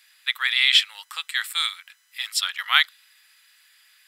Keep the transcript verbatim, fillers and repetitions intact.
Thick radiation will cook your food inside your microwave.